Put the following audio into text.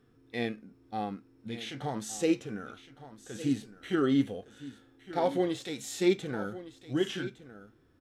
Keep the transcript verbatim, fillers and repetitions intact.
and um, they should call him Sataner, because he's pure evil. California State Sataner, Richard